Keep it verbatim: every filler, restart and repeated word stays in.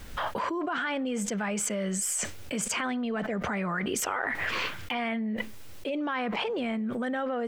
who behind these devices is telling me what their priorities are. And in my opinion, Lenovo